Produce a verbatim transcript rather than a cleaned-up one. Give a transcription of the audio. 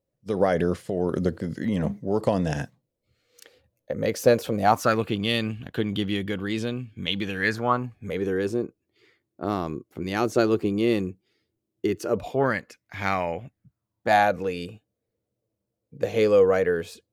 the writer for the, you know, work on that. It makes sense from the outside looking in. I couldn't give you a good reason. Maybe there is one. Maybe there isn't. Um, from the outside looking in, it's abhorrent how badly the Halo writers